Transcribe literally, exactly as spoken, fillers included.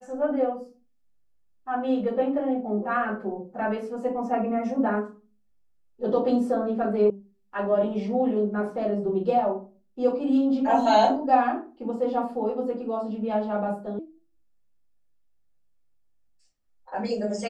Graças a Deus. Amiga, eu tô entrando em contato para ver se você consegue me ajudar. Eu tô pensando em fazer agora em julho, nas férias do Miguel, e eu queria indicar um Aham. lugar que você já foi, você que gosta de viajar bastante. Amiga, você